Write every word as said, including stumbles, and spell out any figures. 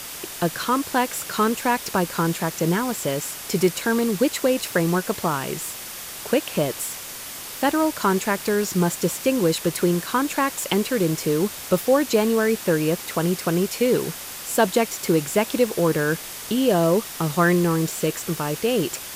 a complex contract-by-contract analysis to determine which wage framework applies. Quick hits. Federal contractors must distinguish between contracts entered into before January thirtieth, twenty twenty-two, subject to Executive Order E O one nine six five eight,